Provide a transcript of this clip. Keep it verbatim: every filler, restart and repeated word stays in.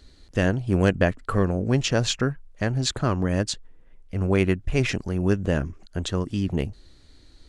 Then he went back to Colonel Winchester and his comrades and waited patiently with them until evening.